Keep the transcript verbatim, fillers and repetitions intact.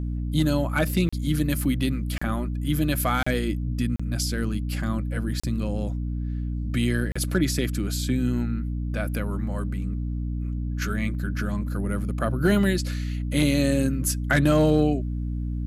you know, I think even if we didn't count, even if I didn't necessarily count every single beer, it's pretty safe to assume that there were more being drank or drunk or whatever the proper grammar is. And I know